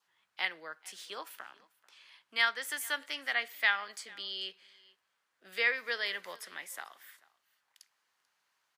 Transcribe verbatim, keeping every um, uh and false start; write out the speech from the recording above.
and work to heal from. Now, this is something that I found to be very relatable to myself.